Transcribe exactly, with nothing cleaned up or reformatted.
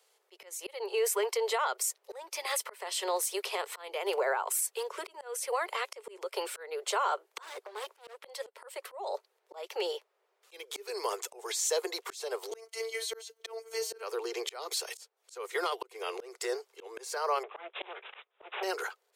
Because you didn't use LinkedIn Jobs. LinkedIn has professionals you can't find anywhere else, including those who aren't actively looking for a new job, but might be open to the perfect role, like me. In a given month, over seventy percent of LinkedIn users don't visit other leading job sites. So if you're not looking on LinkedIn, you'll miss out on great candidates like Sandra.